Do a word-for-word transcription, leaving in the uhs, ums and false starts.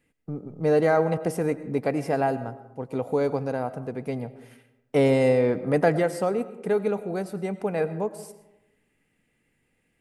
m- me daría una especie de, de caricia al alma, porque lo jugué cuando era bastante pequeño. Eh, Metal Gear Solid, creo que lo jugué en su tiempo en Xbox.